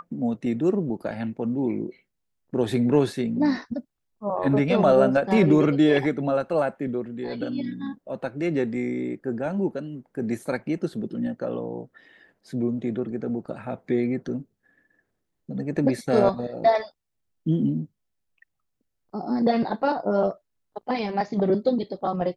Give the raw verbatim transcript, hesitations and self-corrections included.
mau tidur buka handphone dulu, browsing-browsing. Nah, betul. Endingnya betul, malah nggak tidur dia ya. gitu, malah telat tidur dia. Dan iya. otak dia jadi keganggu kan, ke distract gitu sebetulnya kalau sebelum tidur kita buka H P gitu. Karena kita betul. bisa... Dan, mm -mm. dan apa, uh, apa ya, masih beruntung gitu kalau mereka